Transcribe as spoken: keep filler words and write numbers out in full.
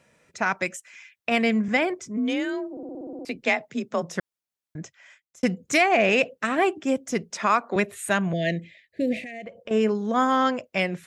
topics and invent new to get people to respond. Today, I get to talk with someone who had a long and